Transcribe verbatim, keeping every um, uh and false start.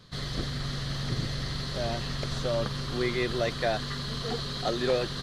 Uh, so we give like a, a little